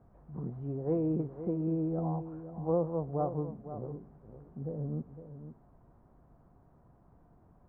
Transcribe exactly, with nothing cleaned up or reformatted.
Vous irez essayer en voir